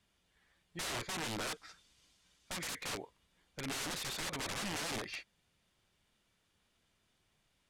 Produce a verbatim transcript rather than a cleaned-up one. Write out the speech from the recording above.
Yesɛa talemmiẓt amek akka, lmeɛna-s yesɛa ddwa ɛammi unek.